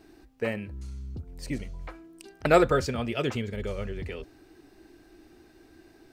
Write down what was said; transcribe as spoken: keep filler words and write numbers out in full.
then, excuse me, another person on the other team is going to go under the kills.